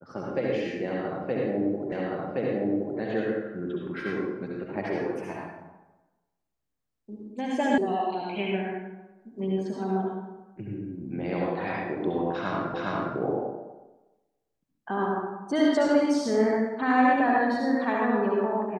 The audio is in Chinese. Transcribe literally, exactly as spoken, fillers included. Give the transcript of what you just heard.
很费时间、很费功夫，也很费功夫，但是嗯，就不是不太是我的菜。嗯，那像你的片人，你喜欢吗？嗯，没有太多看看过。啊，就是周星驰，他一般都是拍那种幽默片，